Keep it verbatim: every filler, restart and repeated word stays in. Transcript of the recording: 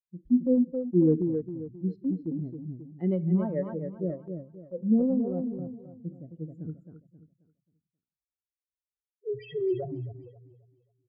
The people feared him, respected him, and admired his skill, but no one loved him except his son.